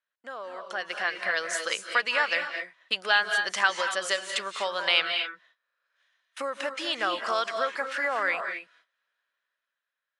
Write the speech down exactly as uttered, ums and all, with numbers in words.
No, replied the Count carelessly. For the other. He glanced at the tablets as if to recall the name. For Peppino, called Roccapriori.